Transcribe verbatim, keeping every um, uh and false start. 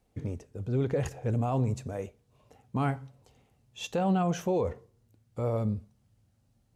Niet. Dat bedoel ik echt helemaal niet mee. Maar stel nou eens voor, um,